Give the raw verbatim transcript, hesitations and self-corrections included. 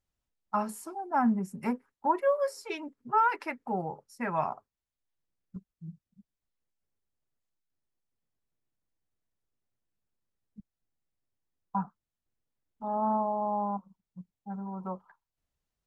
あ、そうなんですね。え、ご両親は結構世話。あ、ああ、なるほど。